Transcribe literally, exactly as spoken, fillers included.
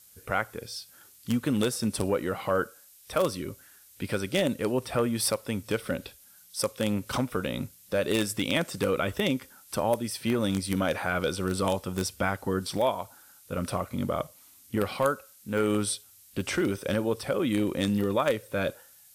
practice. You can listen to what your heart tells you, because again, it will tell you something different, something comforting that is the antidote, I think, to all these feelings you might have as a result of this backwards law that I'm talking about. Your heart knows the truth, and it will tell you in your life that